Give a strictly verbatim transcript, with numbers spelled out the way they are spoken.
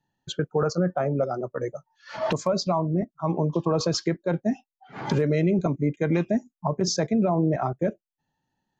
इसमें थोड़ा सा ना टाइम लगाना पड़ेगा। तो फर्स्ट राउंड में हम उनको थोड़ा सा स्किप करते हैं, रिमेनिंग कंप्लीट कर लेते हैं और फिर सेकंड राउंड में आकर